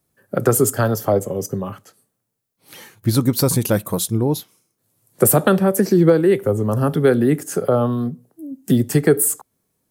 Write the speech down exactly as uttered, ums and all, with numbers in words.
Das ist keinesfalls ausgemacht. Wieso gibt es das nicht gleich kostenlos? Das hat man tatsächlich überlegt. Also man hat überlegt, ähm, die Tickets